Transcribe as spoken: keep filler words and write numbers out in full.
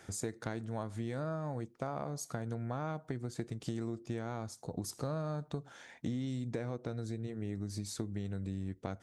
Você cai de um avião e tal, cai no mapa e você tem que lutear as co- os cantos e ir derrotando os inimigos e subindo de